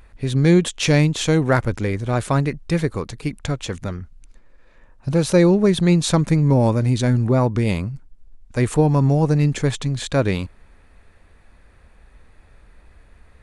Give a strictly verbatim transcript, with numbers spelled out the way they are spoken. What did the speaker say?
His moods change so rapidly that I find it difficult to keep touch of them, and as they always mean something more than his own well-being, they form a more than interesting study.